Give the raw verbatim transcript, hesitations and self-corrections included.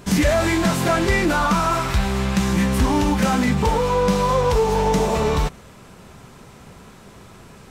Dzieli nas danina, ni tuga ni bol.